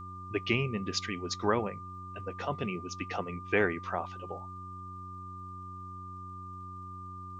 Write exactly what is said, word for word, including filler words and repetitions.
The game industry was growing, and the company was becoming very profitable.